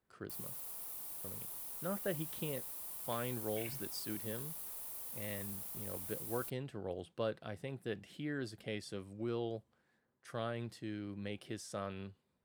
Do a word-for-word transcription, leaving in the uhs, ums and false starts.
charisma for me. Not that he can't find roles that suit him and, you know, work into roles, but I think that here is a case of Will trying to make his son